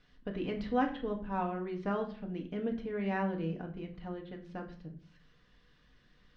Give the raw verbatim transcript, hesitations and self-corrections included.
But the intellectual power results from the immateriality of the intelligent substance.